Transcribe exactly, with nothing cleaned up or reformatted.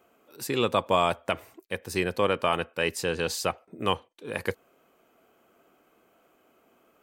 sillä tapaa, että, että siinä todetaan, että itse asiassa, no ehkä